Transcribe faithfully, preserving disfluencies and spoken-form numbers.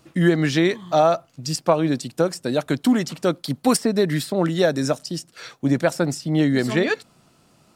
U M G a disparu de TikTok, c'est-à-dire que tous les TikTok qui possédaient du son lié à des artistes ou des personnes signées U M G...